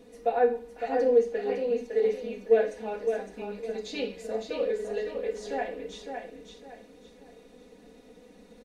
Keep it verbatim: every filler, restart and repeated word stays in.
But I had always believed that if you worked hard at something you could achieve, so I thought it was a little bit strange.